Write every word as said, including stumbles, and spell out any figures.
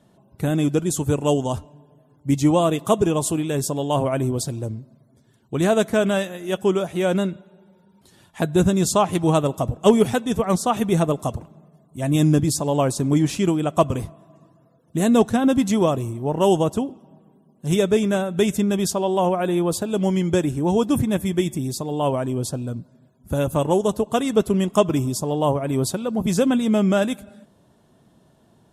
كان يدرس في الروضة بجوار قبر رسول الله صلى الله عليه وسلم، ولهذا كان يقول أحيانا حدثني صاحب هذا القبر، أو يحدث عن صاحب هذا القبر، يعني النبي صلى الله عليه وسلم، ويشير إلى قبره لأنه كان بجواره، والروضة هي بين بيت النبي صلى الله عليه وسلم ومنبره، وهو دفن في بيته صلى الله عليه وسلم، فالروضة قريبة من قبره صلى الله عليه وسلم. وفي زمن الإمام مالك